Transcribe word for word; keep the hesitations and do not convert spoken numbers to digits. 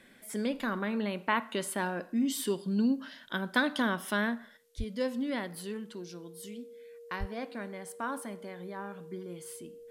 Estimer quand même l'impact que ça a eu sur nous en tant qu'enfant qui est devenu adulte aujourd'hui avec un espace intérieur blessé.